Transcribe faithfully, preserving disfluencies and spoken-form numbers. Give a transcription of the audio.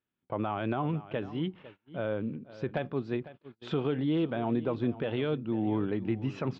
pendant un an quasi, euh, s'est imposé. Se relier, ben, on est dans une période où les, les dissensions